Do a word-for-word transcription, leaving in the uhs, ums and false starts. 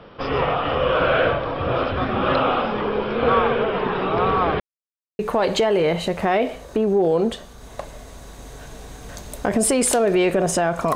Be quite jellyish, okay? Be warned. I can see some of you are going to say I can't